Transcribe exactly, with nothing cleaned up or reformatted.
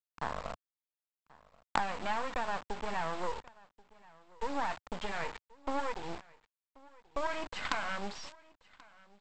Alright, now we've got to begin our loop. We want to generate forty, forty terms